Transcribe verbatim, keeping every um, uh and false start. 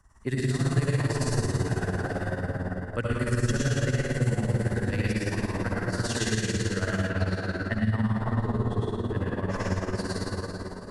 It is not the case, but it is just a form based on reconstruction and not on those